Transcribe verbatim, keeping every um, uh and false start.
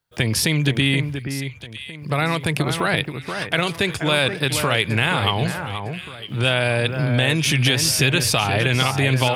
Things seem to be, but I don't think it was right. I don't think that it's right now that men should just sit aside and not be involved